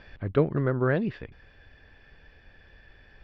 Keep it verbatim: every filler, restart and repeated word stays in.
I don't remember anything.